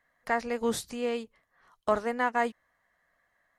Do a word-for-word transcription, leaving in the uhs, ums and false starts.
ikasle guztiei ordenagailu